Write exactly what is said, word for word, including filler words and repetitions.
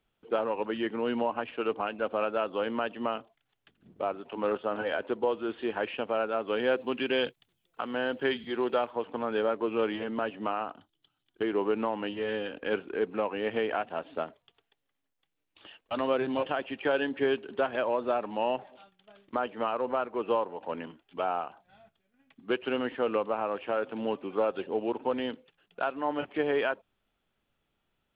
در واقع به یک نوعی ما هشتاد و پنج نفر از اعضای مجمع براتون برسن هیئت بازرسی، هشت نفر از اعضای هیئت مدیره همه پیگیر و درخواست کننده برگزاری مجمع پیرو به نامه ابلاغی هیئت هستند. بنابراین ما تاکید کردیم که ده آذر ماه مجمع رو برگزار بکنیم و بتونیم انشاءالله به هر شرایط موجود ازش عبور کنیم. در نامه که هیئت